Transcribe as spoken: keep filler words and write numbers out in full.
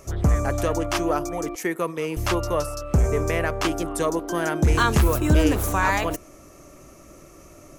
I double you, I hold the trigger, main focus. The man I picking double con, I make sure. I'm feeling the fire.